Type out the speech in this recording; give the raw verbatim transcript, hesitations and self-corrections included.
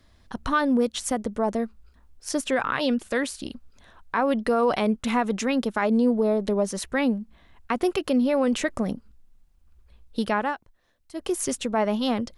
Upon which said the brother, "Sister, I am thirsty. I would go and have a drink if I knew where there was a spring. I think I can hear one trickling." He got up, took his sister by the hand,